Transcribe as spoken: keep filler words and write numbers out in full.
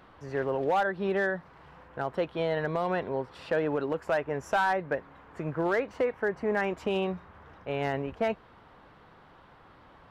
This is your little water heater, and I'll take you in in a moment and we'll show you what it looks like inside, but it's in great shape for a two nineteen, and you can't